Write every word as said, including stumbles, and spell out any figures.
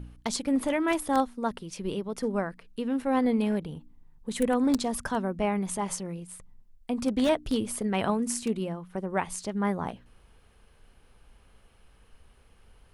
I should consider myself lucky to be able to work even for an annuity, which would only just cover bare necessaries, and to be at peace in my own studio for the rest of my life.